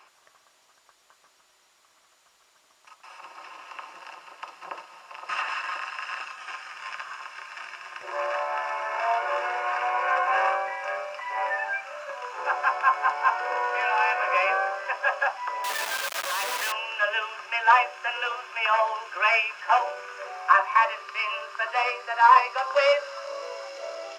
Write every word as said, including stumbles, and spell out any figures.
And lose me old grey coat. I've had it since the day that I got with